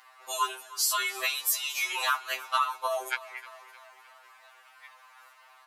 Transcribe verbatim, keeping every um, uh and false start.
誰未自愈壓力爆煲？